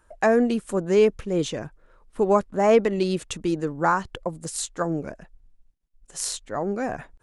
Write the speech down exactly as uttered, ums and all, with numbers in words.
only for their pleasure, for what they believe to be the right of the stronger. The stronger?